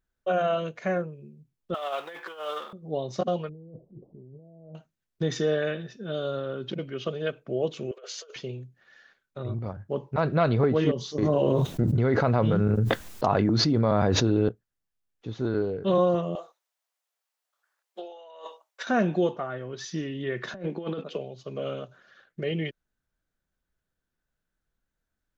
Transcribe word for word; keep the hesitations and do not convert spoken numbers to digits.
呃，看呃那个网上的那个视频啊，那些呃，就比如说那些博主的视频，嗯，明白。我那那你会去我有时候你你会看他嗯们打游戏吗？还是就是呃，我看过打游戏，也看过那种什么美女